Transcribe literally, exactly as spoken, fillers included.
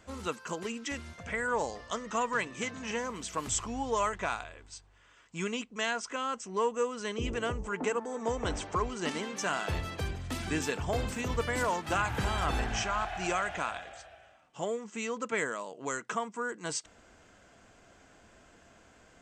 of collegiate apparel, uncovering hidden gems from school archives. Unique mascots, logos, and even unforgettable moments frozen in time. Visit home field apparel dot com and shop the archives. Home Field Apparel, where comfort and